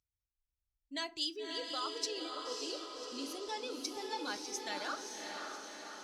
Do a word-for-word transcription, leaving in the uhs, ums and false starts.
నా టీవీని బాగు చేయలేకపోతే నిజంగానే ఉచితంగా మార్చిస్తారా?